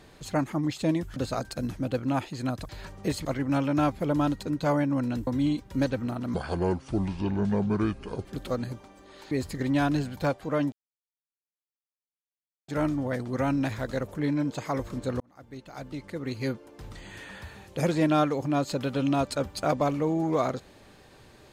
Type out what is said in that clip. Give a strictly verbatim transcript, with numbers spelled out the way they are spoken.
عشرين وخمسة بساعة مدبنا حزنا اسم قربنا لنا فلمان تنتاوين وننتمي مدبنا لما حلال فول زلنا مريت أفلطان هب بيستغرنيان هزبتات وران جران ويوران هاجر كلين تحالفون زلون عبيت عدي كبري هب دحر زينا لأخنا سددلنا تبتابالو